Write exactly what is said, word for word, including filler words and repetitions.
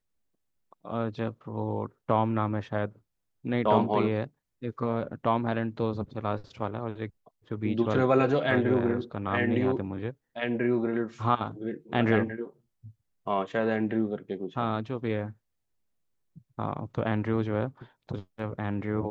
और जब वो टॉम नाम है शायद, नहीं टॉम टॉम तो हॉल। ये है। एक और टॉम हैरेंड तो सबसे लास्ट वाला है, और एक जो बीच दूसरे वाला जो वाला जो एंड्रयू है ग्रिल, उसका नाम नहीं एंड्रयू याद है मुझे। एंड्रयू ग्रिल, हाँ, एंड्रयू। एंड्रयू। हाँ शायद एंड्रयू करके कुछ है। हाँ जो भी है। हाँ तो एंड्रयू जो है, तो जब एंड्रयू